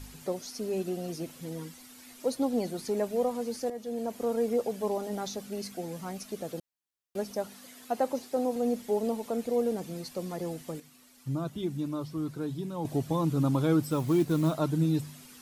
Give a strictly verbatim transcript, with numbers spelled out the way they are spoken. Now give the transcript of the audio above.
вздовж цієї лінії зіткнення. Основні зусилля ворога зосереджені на прориві оборони наших військ у Луганській та Донецькій областях, а також встановленні повного контролю над містом Маріуполь. На півдні нашої країни окупанти намагаються вийти на адміністрацію